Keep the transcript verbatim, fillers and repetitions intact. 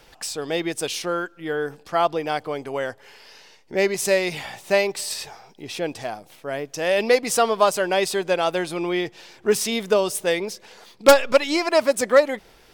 Or maybe it's a shirt you're probably not going to wear. Maybe say, thanks, you shouldn't have, right? And maybe some of us are nicer than others when we receive those things. But but even if it's a greater